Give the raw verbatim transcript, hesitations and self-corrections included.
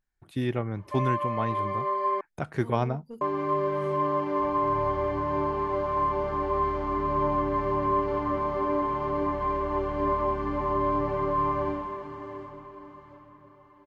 복지라면 돈을 좀 많이 준다? 딱 그거 어, 하나? 그,